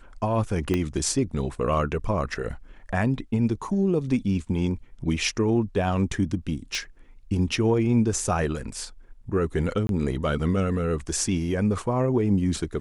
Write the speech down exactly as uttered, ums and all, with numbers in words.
Arthur gave the signal for our departure, and in the cool of the evening we strolled down to the beach, enjoying the silence, broken only by the murmur of the sea and the faraway music of